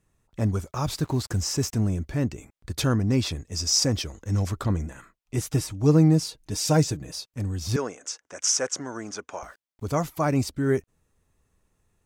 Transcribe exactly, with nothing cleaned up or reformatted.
And with obstacles consistently impending, determination is essential in overcoming them. It's this willingness, decisiveness, and resilience that sets Marines apart. With our fighting spirit,